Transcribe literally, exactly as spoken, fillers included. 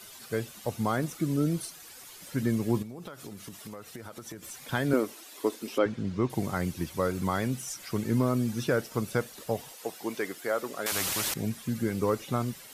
recht auf Mainz gemünzt. Für den Rosenmontagsumzug zum Beispiel hat es jetzt keine kostensteigende Wirkung eigentlich, weil Mainz schon immer ein Sicherheitskonzept auch aufgrund der Gefährdung, einer der größten Umzüge in Deutschland,